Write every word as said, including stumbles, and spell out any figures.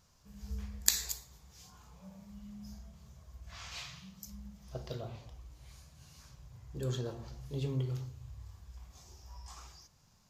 पतला जोर से दबा, नीचे मुड़ी करो।